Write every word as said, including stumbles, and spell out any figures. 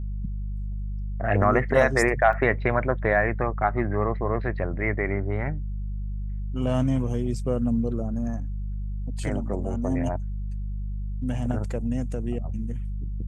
Knowledge तो यार तेरी राजस्थान। काफी अच्छी है, मतलब तैयारी तो काफी जोरों शोरों से चल रही है तेरी भी है। लाने भाई, इस बार नंबर लाने हैं, अच्छे नंबर बिल्कुल लाने हैं, बिल्कुल यार। मे- मेहनत करनी है तभी आएंगे।